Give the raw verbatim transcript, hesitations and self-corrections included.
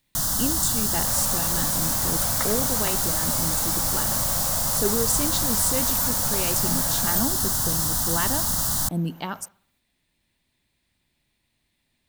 into that stoma, and it goes all the way down into the bladder. So we're essentially surgically creating a channel between the bladder and the outside